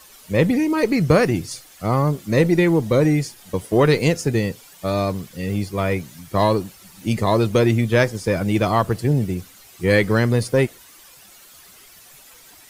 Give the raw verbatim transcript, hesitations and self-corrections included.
Maybe they might be buddies. Um, maybe they were buddies before the incident. Um, and he's like, called, he called his buddy Hue Jackson, said, I need an opportunity. You're at Grambling State.